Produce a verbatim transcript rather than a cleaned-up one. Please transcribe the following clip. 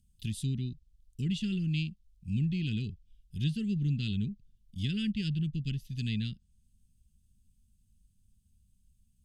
Thrissur, ఒడిషాలోని ముండీలలో reserve బృందాలను ఎలాంటి అదనపు పరిస్థితినైనా